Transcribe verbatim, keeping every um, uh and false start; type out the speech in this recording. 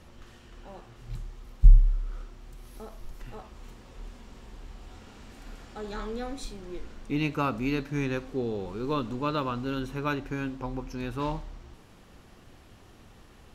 Oh. 어, 어. 아, 양념십일. 이니까 미래 표현했고, 이거 누가 다 만드는 세 가지 표현 방법 중에서